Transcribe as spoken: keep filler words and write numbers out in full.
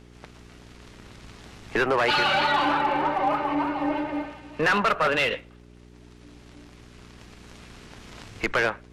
ഇതൊന്ന് വായിക്കും. നമ്പർ പതിനേഴ്. ഇപ്പോഴോ?